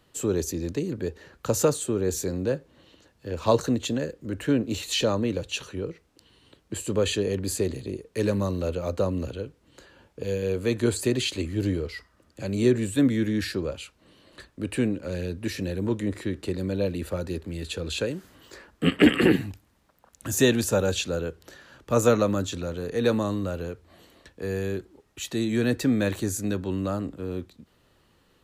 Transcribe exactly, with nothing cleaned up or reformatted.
suresiydi değil mi? Kasas suresinde e, halkın içine bütün ihtişamıyla çıkıyor. Üstü başı elbiseleri, elemanları, adamları e, ve gösterişle yürüyor. Yani yeryüzünün bir yürüyüşü var. Bütün e, düşünelim, bugünkü kelimelerle ifade etmeye çalışayım. Servis araçları, pazarlamacıları, elemanları, e, işte yönetim merkezinde bulunan e,